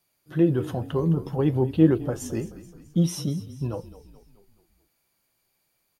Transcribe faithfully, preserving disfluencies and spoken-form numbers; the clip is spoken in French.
Plaie de fantôme pour évoquer le passé, ici non.